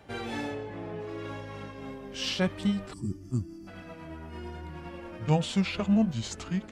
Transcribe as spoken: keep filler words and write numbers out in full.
Chapitre un. Dans ce charmant district,